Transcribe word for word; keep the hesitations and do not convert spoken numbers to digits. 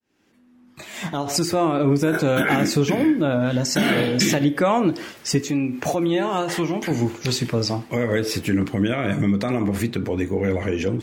Alors ce soir, vous êtes à Saujon, la salle Salicorne. C'est une première à Saujon pour vous, je suppose. Ouais, ouais, c'est une première et en même temps, on en profite pour découvrir la région.